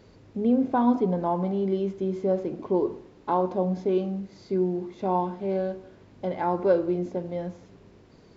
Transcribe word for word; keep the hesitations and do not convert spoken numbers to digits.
name found in the nominees' list this year include Eu Tong Sen Siew Shaw Her and Albert Winsemius